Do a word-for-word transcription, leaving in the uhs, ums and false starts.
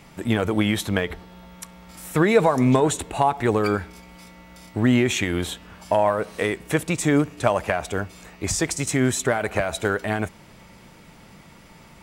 you know, that we used to make. Three of our most popular reissues are a fifty-two Telecaster, a sixty-two Stratocaster, and a